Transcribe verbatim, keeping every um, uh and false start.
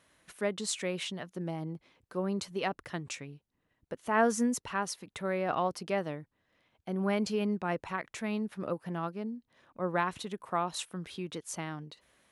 registration of the men going to the up-country, but thousands passed Victoria altogether, and went in by pack train from Okanagan or rafted across from Puget Sound.